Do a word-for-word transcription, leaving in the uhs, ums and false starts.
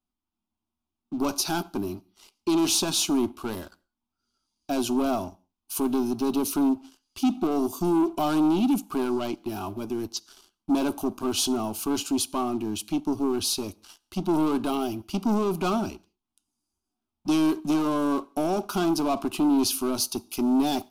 what's happening. Intercessory prayer as well for the, the different people who are in need of prayer right now, whether it's medical personnel, first responders, people who are sick, people who are dying, people who have died. There, there are all kinds of opportunities for us to connect